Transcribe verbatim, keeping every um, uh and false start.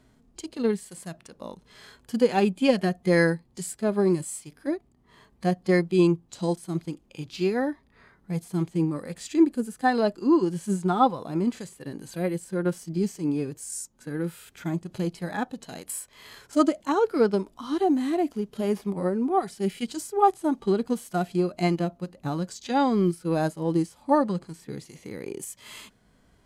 particularly susceptible to the idea that they're discovering a secret, that they're being told something edgier, right, something more extreme, because it's kind of like, ooh, this is novel. I'm interested in this, right? It's sort of seducing you. It's sort of trying to play to your appetites. So the algorithm automatically plays more and more. So if you just watch some political stuff, you end up with Alex Jones, who has all these horrible conspiracy theories.